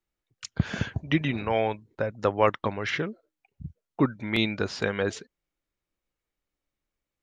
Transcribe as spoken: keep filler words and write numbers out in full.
Did you know that the word commercial could mean the same as